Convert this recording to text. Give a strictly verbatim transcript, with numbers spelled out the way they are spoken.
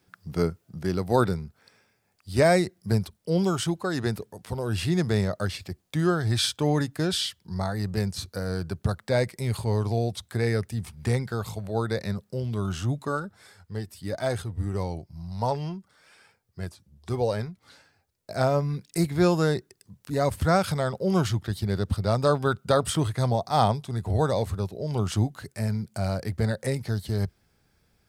we willen worden. Jij bent onderzoeker, je bent, van origine ben je architectuurhistoricus, maar je bent uh, de praktijk ingerold, creatief denker geworden en onderzoeker met je eigen bureau MAN, met dubbel N. Um, ik wilde jou vragen naar een onderzoek dat je net hebt gedaan. Daar werd, daarop sloeg ik helemaal aan toen ik hoorde over dat onderzoek. En uh, ik ben er één keertje